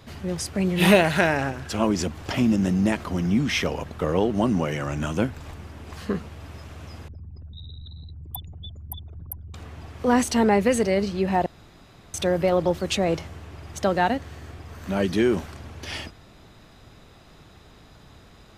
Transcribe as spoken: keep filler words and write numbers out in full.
You'll sprain your neck. It's always a pain in the neck when you show up, girl, one way or another. Last time I visited, you had a monster available for trade. Still got it? I do.